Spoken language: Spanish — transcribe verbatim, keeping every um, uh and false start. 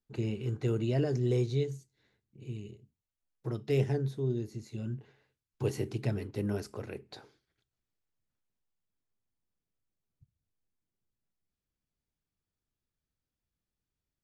que en teoría las leyes eh, protejan su decisión, pues éticamente no es correcto.